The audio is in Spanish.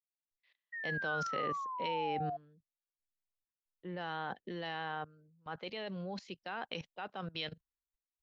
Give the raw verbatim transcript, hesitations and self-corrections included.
Entonces, em, la, la materia de música está también.